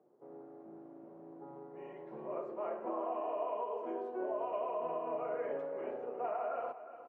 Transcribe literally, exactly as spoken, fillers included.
Because my mouth is bright with laughter.